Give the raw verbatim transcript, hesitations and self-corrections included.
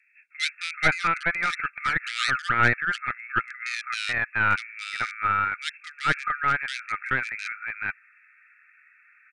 I saw many other bicycle riders, of course, and, uh, you know, uh, bicycle riders are really good in that.